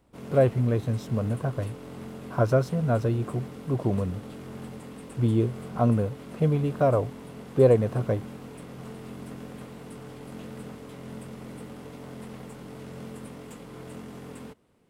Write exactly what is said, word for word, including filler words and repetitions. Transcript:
Driving licence मोननो थाखाय हाजासे नाजायैखौ दुखु मोनो। बियो आंनो फेमिलि कारआव बेरायनो थाखाय